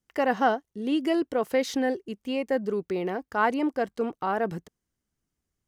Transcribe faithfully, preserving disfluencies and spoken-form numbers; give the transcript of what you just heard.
करः legal professional इत्येतद्रूपेण कार्यं कर्तुम् आरभत।